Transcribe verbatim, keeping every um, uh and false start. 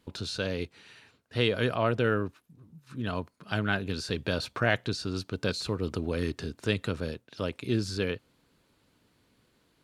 to say, hey, are, are there, you know, I'm not going to say best practices, but that's sort of the way to think of it. Like, is there